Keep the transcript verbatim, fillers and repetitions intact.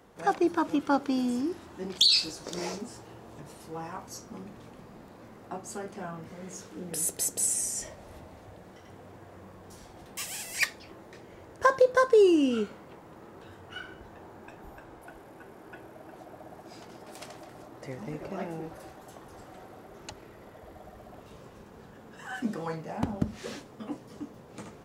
Puppy, puppy, puppy. Then he takes his wings and flaps them upside down. Psst, psst, psst. Puppy, puppy. There they go. Going down.